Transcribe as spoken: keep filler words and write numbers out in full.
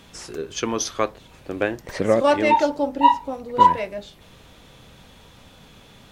Chamou-se serrote também? Serrote, serrote é aquele comprido com duas é. pegas.